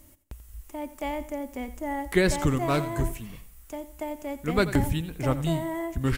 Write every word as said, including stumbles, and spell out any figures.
Qu'est-ce que le MacGuffin ? Le MacGuffin, Jamy, tu me